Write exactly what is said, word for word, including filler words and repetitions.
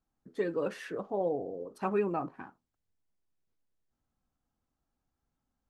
这个时候才会用到它。